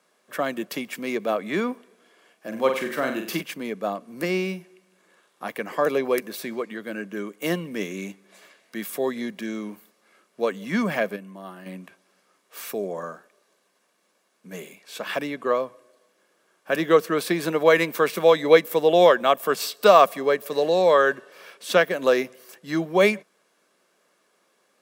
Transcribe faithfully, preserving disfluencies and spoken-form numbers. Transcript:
trying to teach me about you and what you're trying to teach me about me. I can hardly wait to see what you're going to do in me before you do what you have in mind for me. So how do you grow? How do you go through a season of waiting? First of all, you wait for the Lord, not for stuff. You wait for the Lord. Secondly, you wait